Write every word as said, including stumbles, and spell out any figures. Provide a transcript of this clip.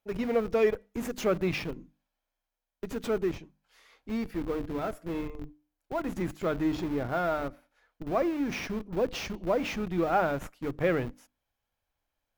The giving of the Torah is a tradition. It's a tradition. If you're going to ask me, what is this tradition you have? Why you should? What should? Why should you ask your parents?